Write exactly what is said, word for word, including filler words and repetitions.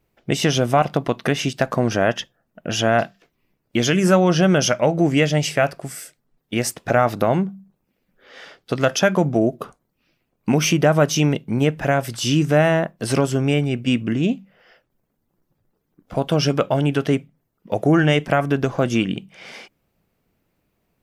Myślę, że warto podkreślić taką rzecz, że jeżeli założymy, że ogół wierzeń świadków jest prawdą, to dlaczego Bóg musi dawać im nieprawdziwe zrozumienie Biblii po to, żeby oni do tej ogólnej prawdy dochodzili?